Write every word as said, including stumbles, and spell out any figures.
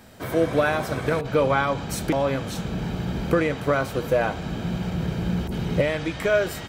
Full blast and don't go out. Speed volumes. Pretty impressed with that. And because